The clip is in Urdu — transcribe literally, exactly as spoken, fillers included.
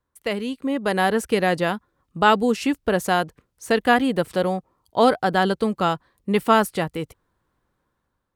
اس تحریک میں بنارس کے راجا بابو شیو پرساد سرکاری دفتروں اور عدالتوں کا نفاذ چاہتے تھے۔